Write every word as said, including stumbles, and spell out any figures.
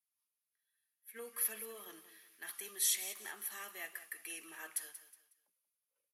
Flog verloren, nachdem es Schäden am Fahrwerk gegeben hatte.